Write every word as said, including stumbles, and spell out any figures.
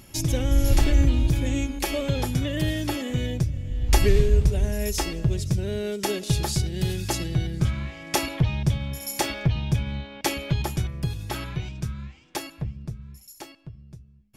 Stop and think for a minute. Realize it was malicious intent.